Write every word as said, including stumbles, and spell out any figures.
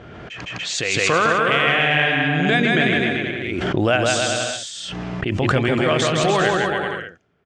safer, and many, many, many less people coming across the border.